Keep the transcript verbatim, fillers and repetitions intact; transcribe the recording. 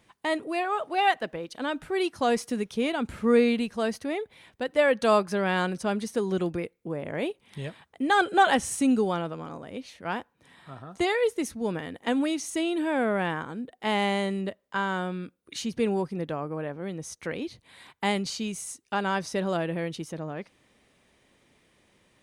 And we're we're at the beach, and I'm pretty close to the kid. I'm pretty close to him, but there are dogs around, and so I'm just a little bit wary. Yep. None, not a single one of them on a leash, right? Uh-huh. There is this woman, and we've seen her around, and um, she's been walking the dog or whatever in the street, and she's and I've said hello to her, and she said hello.